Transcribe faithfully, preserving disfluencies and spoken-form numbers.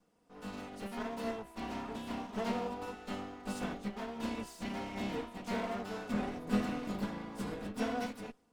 So follow, follow, follow, the signs you only see if you travel with me to the dark.